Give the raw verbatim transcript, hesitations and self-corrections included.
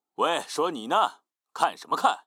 喂，说你呢，看什么看？